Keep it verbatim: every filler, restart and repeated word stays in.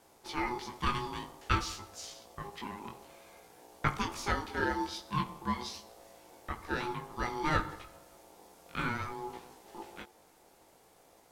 terms of getting the essence of German. I think sometimes it was a kind of remote and